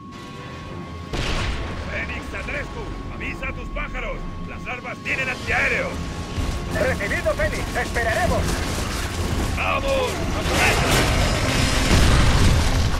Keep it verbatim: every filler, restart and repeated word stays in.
Fénix Adrescu, avisa a tus pájaros. Las larvas tienen antiaéreos. Recibido, Fénix. Esperaremos. ¡Vamos! ¡A